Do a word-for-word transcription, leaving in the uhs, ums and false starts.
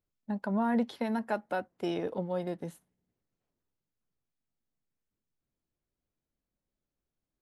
なんか回りきれなかったっていう思い出です。